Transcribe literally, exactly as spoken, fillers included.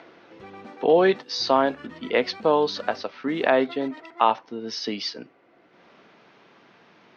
Boyd signed with the Expos as a free agent after the season.